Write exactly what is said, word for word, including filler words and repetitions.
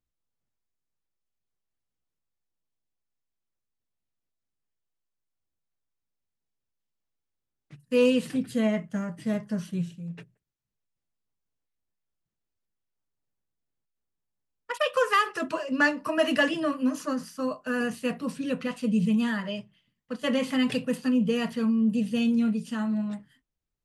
Sì, sì, certo, certo, sì, sì. Ma sai cos'altro? Poi- Ma come regalino, non so, so, eh, se a tuo figlio piace disegnare. Potrebbe essere anche questa un'idea, cioè un disegno, diciamo.